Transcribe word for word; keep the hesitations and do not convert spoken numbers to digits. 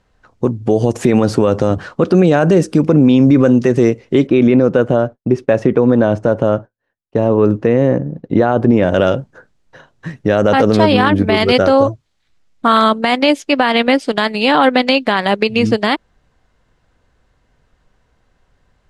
और बहुत फेमस हुआ था। और तुम्हें याद है इसके ऊपर मीम भी बनते थे। एक एलियन होता था, डिस्पेसिटो में नाचता था, क्या बोलते हैं याद नहीं आ रहा। याद आता तो अच्छा मैं तुम्हें यार, जरूर मैंने तो, बताता। हाँ मैंने इसके बारे में सुना नहीं है और मैंने एक गाना भी नहीं हम्म। सुना है।